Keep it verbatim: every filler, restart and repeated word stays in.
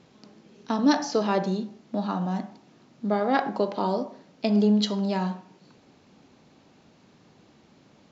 Ahmad Sonhadji Mohamad Balraj Gopal and Lim Chong Yah